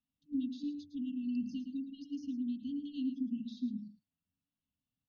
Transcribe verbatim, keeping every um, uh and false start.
Eleccions per a realitzar proves de seguretat de la informació.